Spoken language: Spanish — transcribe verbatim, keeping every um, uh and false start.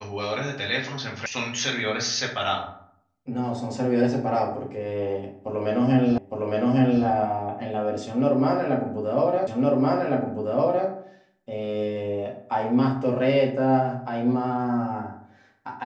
Los jugadores de teléfono se enfrentan, son servidores separados. No, son servidores separados porque por lo menos en, por lo menos en la, en la versión normal, en la computadora, normal, en la computadora eh, hay más torretas, hay más,